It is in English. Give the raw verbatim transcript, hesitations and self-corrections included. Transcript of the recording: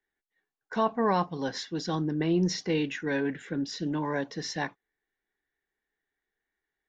Copperopolis was on the main stage road from Sonora to Sacramento.